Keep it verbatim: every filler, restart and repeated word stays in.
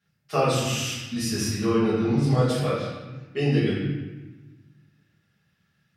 Tarsus Lisesi ile oynadığımız maç var. Beni de gö-